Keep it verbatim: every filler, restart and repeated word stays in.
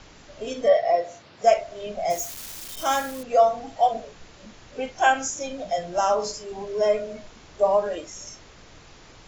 in the exact name as Han Yong-hong, Pritam Singh and Lau Siu Lang Doris.